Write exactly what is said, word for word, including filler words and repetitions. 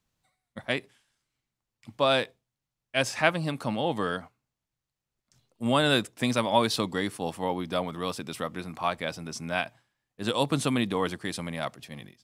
right? But as having him come over, one of the things I'm always so grateful for what we've done with Real Estate Disruptors and podcasts and this and that is it opens so many doors to create so many opportunities.